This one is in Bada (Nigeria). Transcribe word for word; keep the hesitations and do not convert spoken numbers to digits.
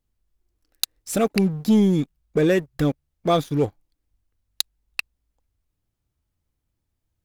Sanakun gin bele dan kpansu lɔ